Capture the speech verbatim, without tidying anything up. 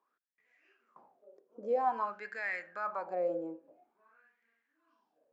диана убегает баба гренни